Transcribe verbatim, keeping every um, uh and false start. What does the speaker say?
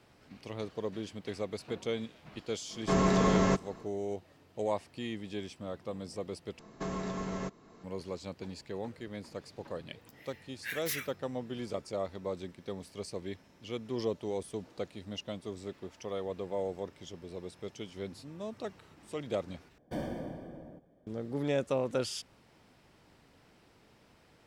Trochę porobiliśmy tych zabezpieczeń i też szliśmy wokół Oławki i widzieliśmy, jak tam jest zabezpieczenie rozlać na te niskie łąki, więc tak spokojniej. Taki stres i taka mobilizacja chyba dzięki temu stresowi, że dużo tu osób, takich mieszkańców zwykłych wczoraj ładowało worki, żeby zabezpieczyć, więc no tak solidarnie. No głównie to też